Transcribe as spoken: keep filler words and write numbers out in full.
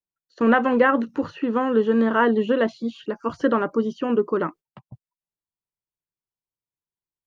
Son avant-garde poursuivant le général Jellachich l'a forcé dans la position de Kolin.